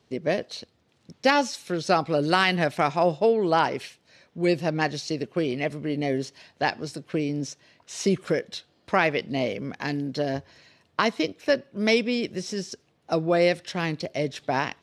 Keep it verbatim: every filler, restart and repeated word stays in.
But does, for example, align her for her whole life with Her Majesty the Queen. Everybody knows that was the Queen's secret private name. And uh, I think that maybe this is a way of trying to edge back